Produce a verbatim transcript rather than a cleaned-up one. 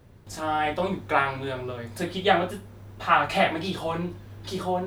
ใช่ต้องอยู่กลางเมืองเลยเธอคิดยังว่าจะพาแขกมากี่คนกี่คน